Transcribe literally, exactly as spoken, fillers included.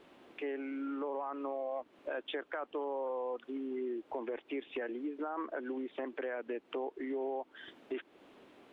che loro hanno eh, cercato di convertirsi all'Islam. Lui sempre ha detto io